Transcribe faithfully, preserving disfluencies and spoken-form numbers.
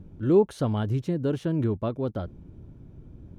लोक समाधीचें दर्शन घेवपाक वतात.